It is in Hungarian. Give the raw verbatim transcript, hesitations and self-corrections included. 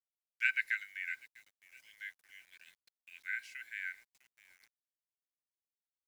De ennek ellenére gond nélkül maradt az első helyen.